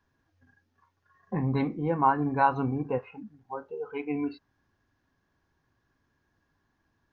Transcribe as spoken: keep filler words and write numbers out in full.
In dem ehemaligen Gasometer finden heute regelmäßig